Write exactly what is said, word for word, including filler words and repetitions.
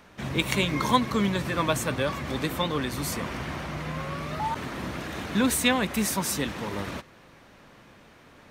et créer une grande communauté d'ambassadeurs pour défendre les océans. L'océan est essentiel pour l'homme.